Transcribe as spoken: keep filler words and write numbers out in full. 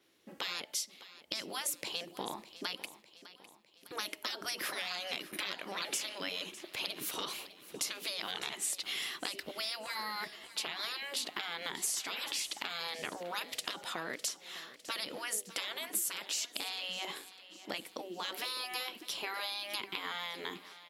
but it was painful, like, like ugly crying, gut-wrenchingly painful, to be honest. Like, we were challenged and stretched and ripped apart, but it was done in such a, like, loving, caring, and